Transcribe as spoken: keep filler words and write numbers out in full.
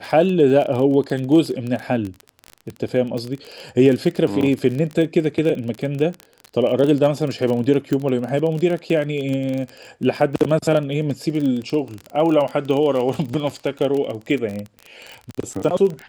حل، لا هو كان جزء من الحل. انت فاهم قصدي؟ هي الفكره في مم. ايه؟ في ان انت كده كده المكان ده طلع الراجل ده مثلا مش هيبقى مديرك يوم ولا يوم، هيبقى مديرك يعني إيه لحد مثلا ايه ما تسيب الشغل، او لو حد هو ربنا افتكره او كده يعني. بس انا اقصد